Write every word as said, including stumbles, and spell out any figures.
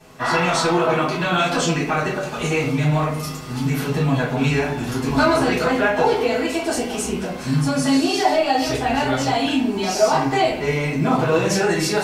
Señor, seguro que no... No, no, esto es un disparate. Eh, mi amor, disfrutemos la comida, disfrutemos... Vamos a disfrutar. Uy, qué rico, esto es exquisito. Mm. Son semillas de galleta sagrada de la India. ¿Probaste? Eh, no, pero deben ser deliciosas.